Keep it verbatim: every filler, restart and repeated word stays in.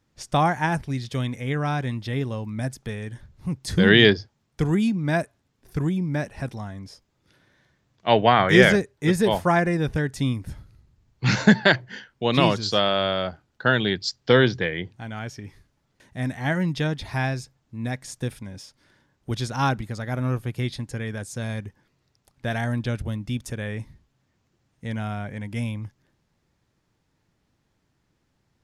Star athletes join A-Rod and J-Lo Mets bid. Two, there he is. Three Met, three Met headlines. Oh wow! Is yeah. It, is it Friday the thirteenth? Well, no. Jesus. It's uh currently it's Thursday. I know. I see. And Aaron Judge has neck stiffness, which is odd because I got a notification today that said that Aaron Judge went deep today in a in a game.